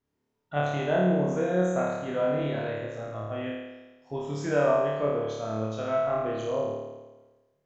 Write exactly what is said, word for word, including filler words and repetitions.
اخیراً موضع سختگیرانه‌ای علیه زندان‌های خصوصی در آمریکا داشتند و چقدر هم بجا بود.